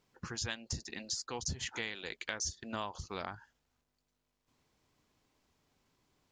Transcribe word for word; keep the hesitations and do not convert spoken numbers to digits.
presented in Scottish Gaelic as Fionnlagh.